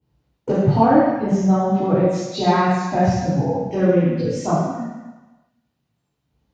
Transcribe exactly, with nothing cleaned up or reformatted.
The park is known for its jazz festival during the summer.